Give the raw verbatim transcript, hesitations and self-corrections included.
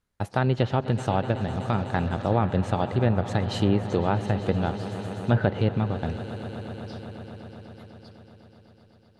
พาสต้านี่จะชอบเป็นซอสแบบไหนมากกว่ากันครับระหว่างเป็นซอสที่เป็นแบบใส่ชีสหรือว่าใส่เป็นแบบมะเขือเทศมากกว่ากัน